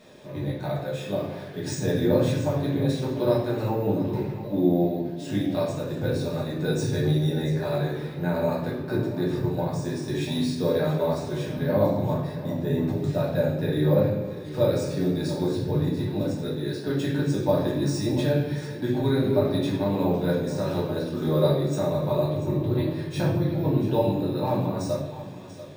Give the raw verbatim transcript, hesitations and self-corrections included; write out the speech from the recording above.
Exterior și foarte bine structurată înăuntru, cu suita asta de personalități feminine care ne arată cât de frumoasă este și istoria noastră și vreau acum idei punctate anterior, fără să fie un discurs politic, mă străduiesc eu, ci cât se poate de sincer. De curând participam la un vernisaj al maestrului Oravițan la Palatul Culturii și apoi un domn la masa